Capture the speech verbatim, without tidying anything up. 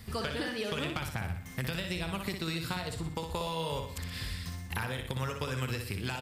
Contrario, suele ¿no? pasar. Entonces digamos que tu hija es un poco... A ver, ¿cómo lo podemos decir? La